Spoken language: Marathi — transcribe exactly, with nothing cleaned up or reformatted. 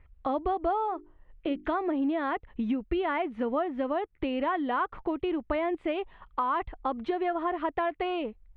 अबब! एका महिन्यात यू पी आय जवळजवळ तेरा लाख कोटी रुपयांचे आठ अब्ज व्यवहार हाताळते.